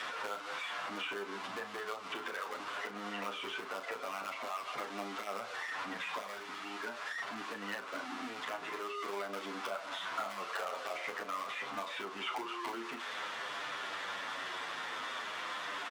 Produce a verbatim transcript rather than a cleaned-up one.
no sé ben bé d'on t'ho treuen, que la societat catalana estava fragmentada, ni estava dividida, ni tenia ni tants greus problemes interns. El que passa que en el seu discurs polític